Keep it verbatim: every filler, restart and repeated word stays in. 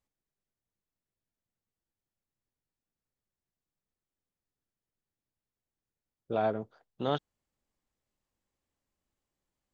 Claro. No,